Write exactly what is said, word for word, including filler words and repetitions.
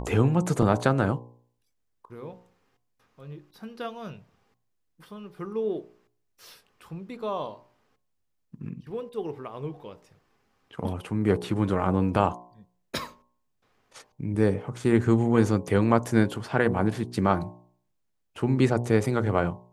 대형마트 더 낫지 않나요? 그래요? 아니, 산장은 우선은 별로 좀비가 음, 기본적으로 별로 안 올 것 같아요. 어, 좀비가 기본적으로 안 온다. 네. 근데 확실히 그 부분에서 대형마트는 좀 사례 많을 수 있지만 좀비 사태 생각해봐요.